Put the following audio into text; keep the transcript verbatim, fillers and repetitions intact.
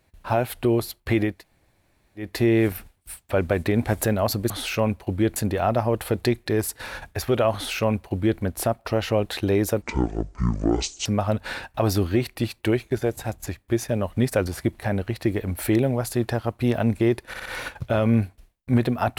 Halfdose P D T, weil bei den Patienten auch so ein bisschen schon probiert sind, die Aderhaut verdickt ist. Es wurde auch schon probiert mit Subthreshold-Lasertherapie zu machen, aber so richtig durchgesetzt hat sich bisher noch nichts. Also es gibt keine richtige Empfehlung, was die Therapie angeht. Ähm, mit dem